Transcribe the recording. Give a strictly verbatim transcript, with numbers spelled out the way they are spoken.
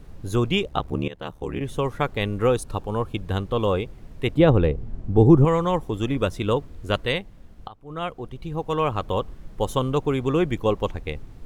যদি আপুনি এটা শৰীৰ চৰ্চা কেন্দ্ৰ স্থাপনৰ সিদ্ধান্ত লয়, তেতিয়াহ'লে বহু ধৰণৰ সঁজুলি বাছি লওক যাতে আপোনাৰ অতিথিসকলৰ হাতত পচন্দ কৰিবলৈ বিকল্প থাকে।